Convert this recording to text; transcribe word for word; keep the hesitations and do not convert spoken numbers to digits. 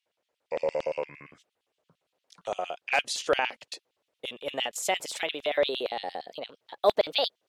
um, uh, abstract in, in that sense. It's trying to be very, uh, you know, open and vague.